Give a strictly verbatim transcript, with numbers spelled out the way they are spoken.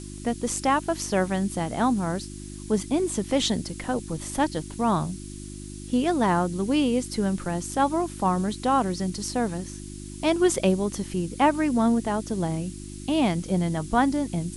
that the staff of servants at Elmhurst was insufficient to cope with such a throng, he allowed Louise to impress several farmers' daughters into service, and was able to feed everyone without delay and in an abundant and